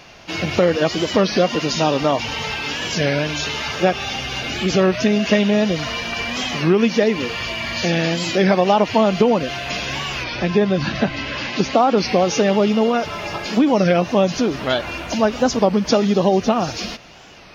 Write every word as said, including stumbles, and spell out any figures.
and third effort. The first effort is not enough. And that reserve team came in and really gave it. And they have a lot of fun doing it. And then the, the starters started saying, well, you know what? We want to have fun too. Right. I'm like, that's what I've been telling you the whole time.